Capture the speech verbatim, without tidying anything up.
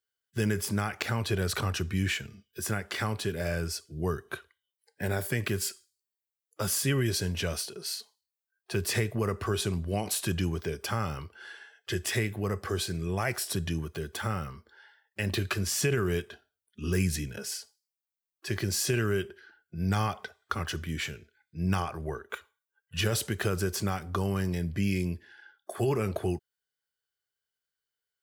then it's not counted as contribution. It's not counted as work. And I think it's a serious injustice to take what a person wants to do with their time, to take what a person likes to do with their time, and to consider it laziness, to consider it not contribution, not work, just because it's not going and being, quote unquote,